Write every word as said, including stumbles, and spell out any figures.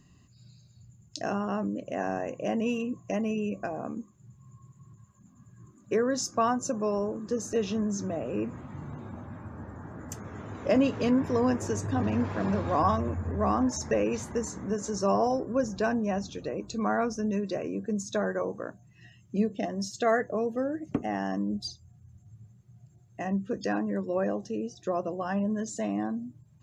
Um, uh, any any um, irresponsible decisions made, any influences coming from the wrong wrong space. This this is all was done yesterday. Tomorrow's a new day. You can start over. You can start over and and put down your loyalties, draw the line in the sand,